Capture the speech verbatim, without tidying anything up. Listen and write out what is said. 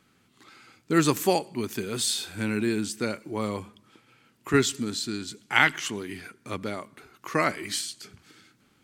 There's a fault with this, and it is that while Christmas is actually about Christ,